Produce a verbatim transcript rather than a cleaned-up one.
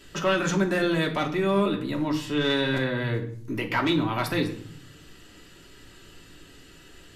Con el resumen del partido, le pillamos eh, de camino a Gasteiz.